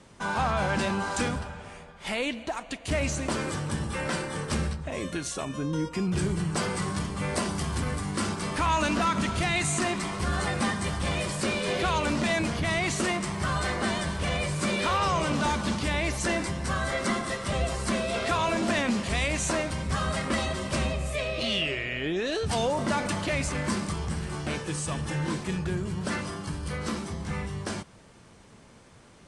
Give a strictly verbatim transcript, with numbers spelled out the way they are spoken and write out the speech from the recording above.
Hard into. Hey, Doctor Casey, ain't there something you can do? Calling Doctor Casey, calling Doctor Casey, calling Ben Casey, calling Ben Casey, calling Doctor Casey, calling Doctor Casey, calling Ben Casey, calling Ben Casey. Yes. Oh, Doctor Casey, ain't there something you can do?